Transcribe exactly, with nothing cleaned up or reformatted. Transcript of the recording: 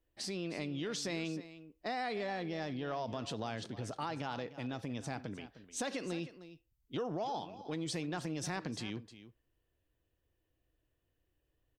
vaccine, and you're saying, eh, yeah, yeah, you're all a bunch of liars because I got it and nothing has happened to me. Secondly, you're wrong when you say nothing has happened to you.